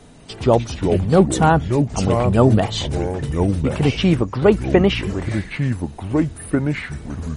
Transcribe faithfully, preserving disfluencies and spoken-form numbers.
jobs in no time and with no mess. You can achieve a great finish with